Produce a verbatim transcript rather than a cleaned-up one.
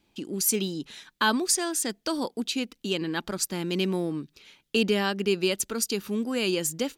úsilí a musel se toho učit jen naprosté minimum. Idea, kdy věc prostě funguje, je zde v